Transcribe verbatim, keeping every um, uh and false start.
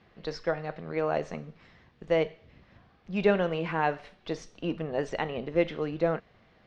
just growing up and realizing that you don't only have just, even as any individual, you don't